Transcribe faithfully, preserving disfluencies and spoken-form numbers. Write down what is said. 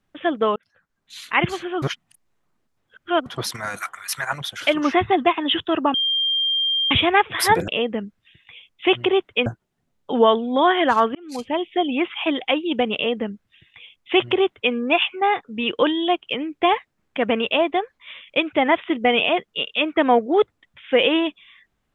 مسلسل دارك. عارف مسلسل كنت بسمع لا سمعت عنه بس ما شفتوش. المسلسل ده انا شفته اربع عشان افهم ادم فكره ان والله العظيم مسلسل يسحل اي بني ادم. فكره ان احنا بيقولك انت كبني ادم انت نفس البني ادم، انت موجود في ايه